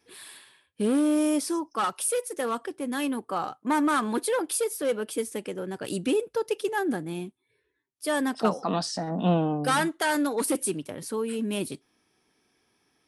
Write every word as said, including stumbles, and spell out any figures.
へえ、そうか。季節で分けてないのか。まあまあ、もちろん季節といえば季節だけど、なんかイベント的なんだね。じゃあなんか、そうかもしれん。うん。元旦のおせちみたいな、そういうイメージ。